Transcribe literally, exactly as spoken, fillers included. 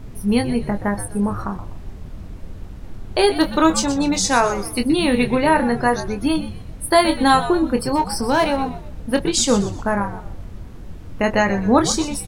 сменный татарский махал. Это, впрочем, не мешало Евстигнею регулярно каждый день ставить на огонь котелок с варевом, запрещенным Кораном. Татары морщились